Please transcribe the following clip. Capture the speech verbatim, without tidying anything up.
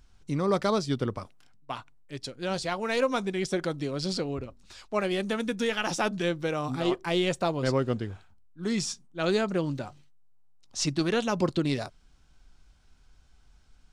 y no lo acabas, yo te lo pago. Va, hecho. No, si hago un Ironman tiene que estar contigo, eso seguro. Bueno, evidentemente tú llegarás antes, pero no, ahí, ahí estamos. Me voy contigo. Luis, la última pregunta. Si tuvieras la oportunidad